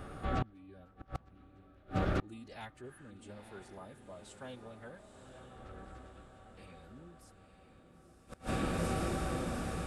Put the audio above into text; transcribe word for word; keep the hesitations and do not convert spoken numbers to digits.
the, uh, the lead actor from Jennifer's life by strangling her.